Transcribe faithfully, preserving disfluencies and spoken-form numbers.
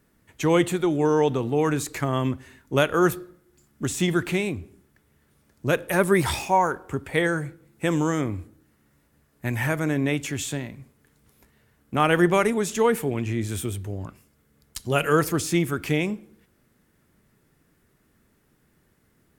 Joy to the world, the Lord is come. Let earth receive her King. Let every heart prepare him room, and heaven and nature sing. Not everybody was joyful when Jesus was born. Let earth receive her King.